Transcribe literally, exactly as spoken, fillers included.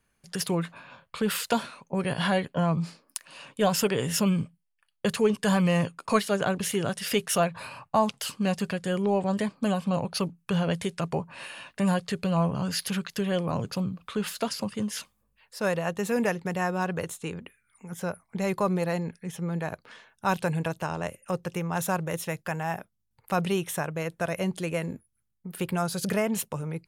jättestor klyfta. Och det här, um, ja, så det är som, jag tror inte det här med kortare arbetstid att det fixar allt, men jag tycker att det är lovande. Men att man också behöver titta på den här typen av strukturella liksom, klyfta som finns. Så är det, att det är så underligt med det här med arbetstid. Alltså, det har ju kommit en, liksom under artonhundratalet, åtta timmars arbetsvecka när fabriksarbetare äntligen fick någon sorts gräns på hur mycket